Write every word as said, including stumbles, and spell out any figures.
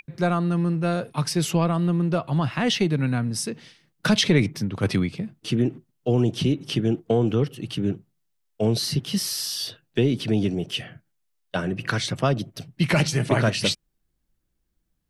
anlamında, aksesuar anlamında ama her şeyden önemlisi kaç kere gittin Ducati Week'e? iki bin on iki, iki bin on dört, iki bin on sekiz ve iki bin yirmi iki. Yani birkaç defa gittim. Birkaç defa birkaç gittim.